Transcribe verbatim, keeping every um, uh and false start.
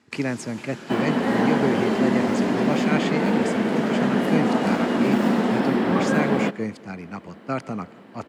kilencvenkettő egy, jövő hét legyen az olvasásé, egészen pontosan a könyvtáraké, mert hogy országos könyvtári napot tartanak a